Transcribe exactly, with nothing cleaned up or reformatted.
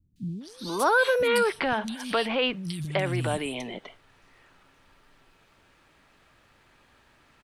Love America, but hates everybody in it.